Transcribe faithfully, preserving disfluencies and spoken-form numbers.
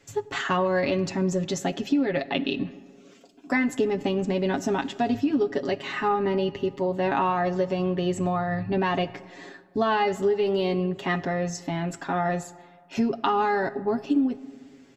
the power in terms of just like, if you were to, I mean, grand scheme of things, maybe not so much, but if you look at like how many people there are living these more nomadic lives, living in campers, vans, cars, who are working with